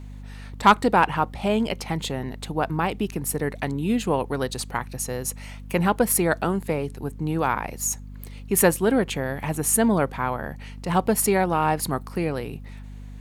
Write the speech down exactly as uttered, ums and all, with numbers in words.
talked about how paying attention to what might be considered unusual religious practices can help us see our own faith with new eyes. He says literature has a similar power to help us see our lives more clearly,